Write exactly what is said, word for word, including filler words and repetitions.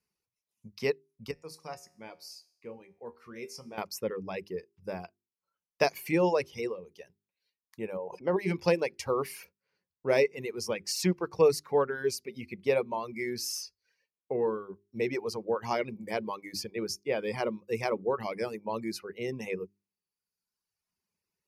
get get those classic maps going, or create some maps that are like it, that that feel like Halo again. You know, I remember even playing like Turf, right? And it was like super close quarters, but you could get a mongoose, or maybe it was a warthog. I don't even think they had mongoose, and it was yeah they had a they had a warthog. I don't think mongoose were in Halo.